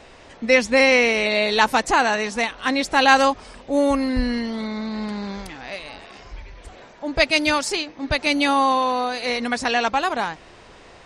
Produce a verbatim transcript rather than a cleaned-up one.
Desde la fachada, desde han instalado un eh, un pequeño, sí, un pequeño, eh, no me sale la palabra.